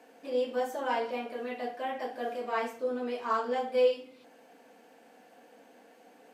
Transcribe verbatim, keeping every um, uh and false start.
फिर बस और ऑयल टैंकर में टक्कर टक्कर के बायस दोनों में आग लग गई।